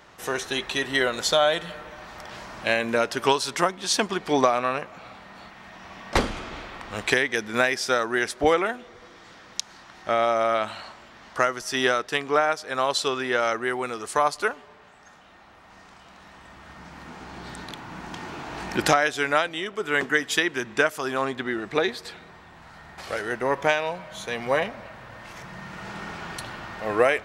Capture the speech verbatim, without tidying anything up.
First aid kit here on the side, and uh, to close the trunk, just simply pull down on it. Okay, get the nice uh, rear spoiler, uh, privacy uh, tint glass, and also the uh, rear window defroster. The tires are not new, but they're in great shape. They definitely don't need to be replaced. Right rear door panel, same way. Alright,